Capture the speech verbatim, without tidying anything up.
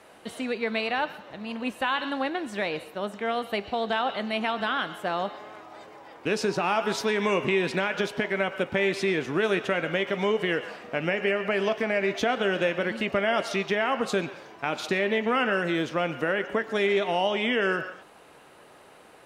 To see what you're made of. I mean, we saw it in the women's race. Those girls, they pulled out and they held on, so. This is obviously a move. He is not just picking up the pace. He is really trying to make a move here. And maybe everybody looking at each other, they better keep an eye out. C J Albertson, outstanding runner. He has run very quickly all year.